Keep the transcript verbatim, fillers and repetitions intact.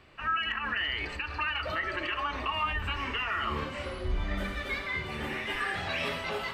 Hooray, hooray! Step right up, ladies and gentlemen, boys and girls.